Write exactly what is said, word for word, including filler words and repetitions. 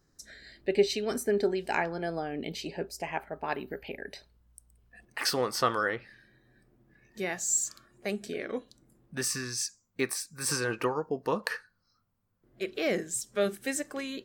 because she wants them to leave the island alone and she hopes to have her body repaired. Excellent summary. Yes. Thank you. This is it's this is an adorable book. It is, both physically